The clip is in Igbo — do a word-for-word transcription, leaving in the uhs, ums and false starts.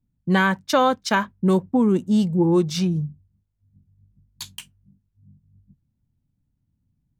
na-acha ọcha n'okpuru igwe ojii.